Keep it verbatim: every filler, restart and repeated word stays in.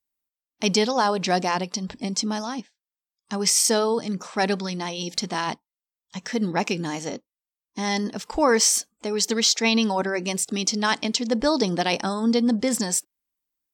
I did allow a drug addict in, into my life. I was so incredibly naive to that, I couldn't recognize it. And of course, there was the restraining order against me to not enter the building that I owned and the business